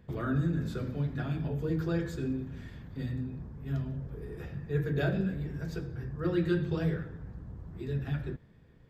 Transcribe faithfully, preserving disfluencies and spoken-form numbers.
Learning at some point in time, hopefully it clicks, and and you know, if it doesn't, that's a really good player. He didn't have to.